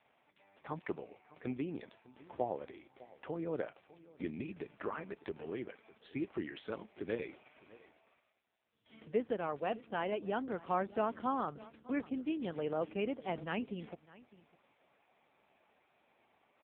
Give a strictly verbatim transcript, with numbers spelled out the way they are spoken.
Comfortable, convenient, quality. Toyota. You need to drive it to believe it. See it for yourself today. Visit our website at younger cars dot com. We're conveniently located at nineteen